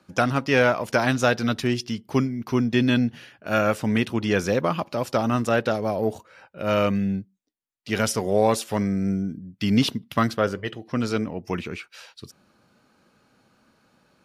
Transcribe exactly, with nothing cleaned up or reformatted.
Dann habt ihr auf der einen Seite natürlich die Kunden, Kundinnen äh, vom Metro, die ihr selber habt, auf der anderen Seite aber auch ähm, die Restaurants, von die nicht zwangsweise Metro-Kunde sind, obwohl ich euch sozusagen